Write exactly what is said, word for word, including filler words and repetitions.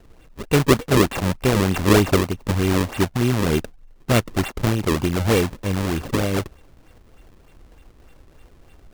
Edward Elton Darren's razor declared to Greenway, but was pointed in the head and with red.